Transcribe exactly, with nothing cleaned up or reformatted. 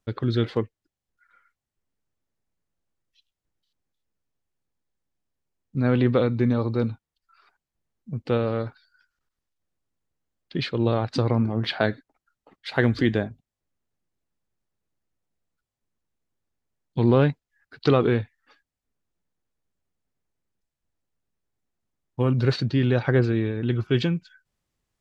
كله زي الفل. ناوي ليه بقى الدنيا واخدانا؟ انت فيش والله، قاعد سهران ما عملش حاجه، مش حاجه مفيده يعني. والله كنت بتلعب ايه؟ هو الدرافت دي اللي هي حاجه زي ليج اوف ليجند؟